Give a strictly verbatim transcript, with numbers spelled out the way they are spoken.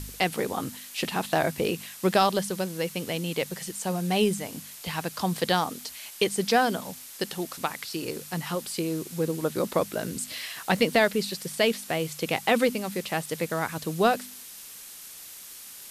everyone should have therapy, regardless of whether they think they need it, because it's so amazing to have a confidant. It's a journal that talks back to you and helps you with all of your problems. I think therapy is just a safe space to get everything off your chest, to figure out how to work